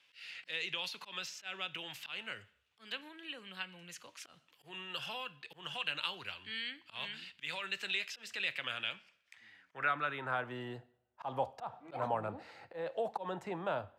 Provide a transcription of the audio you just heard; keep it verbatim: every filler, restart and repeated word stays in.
Eh, idag så kommer Sarah Dawn Finer. Undrar om hon är lugn och harmonisk också. Hon har, hon har den auran. Mm, ja. mm. Vi har en liten lek som vi ska leka med henne. Hon ramlar in här vid halv åtta den här morgonen. Eh, och om en timme